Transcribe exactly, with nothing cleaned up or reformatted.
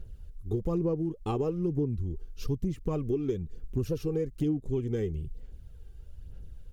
গোপালবাবুর আবাল্য বন্ধু সতীশ পাল বললেন, প্রশাসনের কেউ খোঁজ নেয়নি।